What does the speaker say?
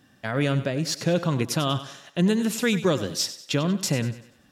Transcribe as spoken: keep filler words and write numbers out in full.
Gary on bass, Kirk on guitar, and then the three brothers, John, Tim,